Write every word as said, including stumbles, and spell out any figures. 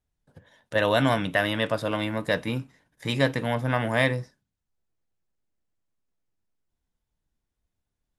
Pero bueno, a mí también me pasó lo mismo que a ti. Fíjate cómo son las mujeres.